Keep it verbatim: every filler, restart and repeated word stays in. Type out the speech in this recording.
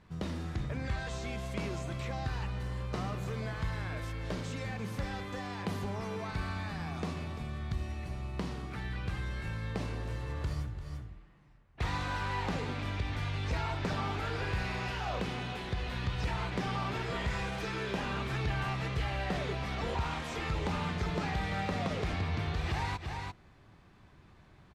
And now she feels the cut of the knife. She hadn't felt that for a while. Hey, you're gonna live. You're gonna live to love another day. Watch you walk away.